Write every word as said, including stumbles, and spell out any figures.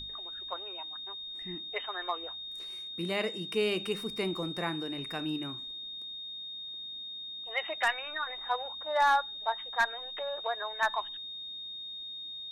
como suponíamos, ¿no? Sí. Eso me movió. Pilar, ¿y qué, qué fuiste encontrando en el camino? En ese camino, en esa búsqueda, básicamente, bueno, una construcción